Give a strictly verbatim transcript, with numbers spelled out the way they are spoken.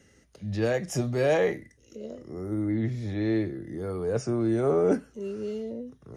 Jack to back? Yeah. Holy shit. Yo, that's what we on? Yeah.